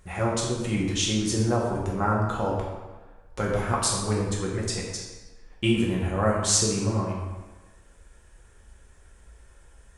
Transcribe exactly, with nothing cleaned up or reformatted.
held to the view that she was in love with the man Cobb, though perhaps unwilling to admit it, even in her own silly mind.